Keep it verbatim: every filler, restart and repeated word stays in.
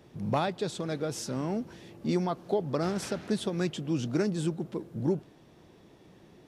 Bate a sonegação e uma cobrança, principalmente dos grandes grupos